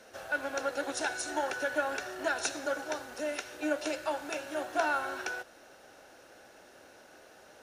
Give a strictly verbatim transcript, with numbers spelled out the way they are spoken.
안면만 타고 잡지 못할 건 나 지금 너를 원해 이렇게 얽매여봐